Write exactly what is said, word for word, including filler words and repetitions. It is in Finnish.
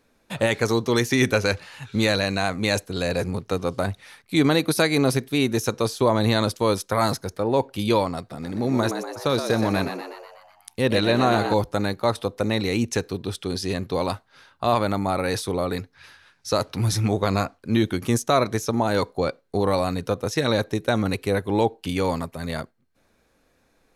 Ehkä sun tuli siitä se mieleen nämä miesten lehdet, mutta tota, kyllä mä niin kuin säkin nosit viitissä tuossa Suomen hienosta voitosta Ranskasta, Lokki Joonatan, niin mun mielestä se olisi semmoinen edelleen ajankohtainen. kaksituhattaneljä itse tutustuin siihen tuolla Ahvenanmaan reissulla, olin sattumaisin mukana nykykin startissa maajoukkueuralla, niin tota, siellä jättiin tämmöinen kirja kuin Lokki Joonatan ja